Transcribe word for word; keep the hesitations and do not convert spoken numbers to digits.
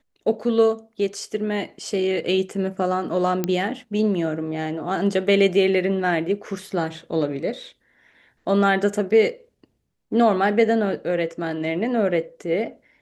Okulu, yetiştirme şeyi, eğitimi falan olan bir yer bilmiyorum yani. Anca belediyelerin verdiği kurslar olabilir. Onlar da tabii normal beden ö- öğretmenlerinin öğrettiği.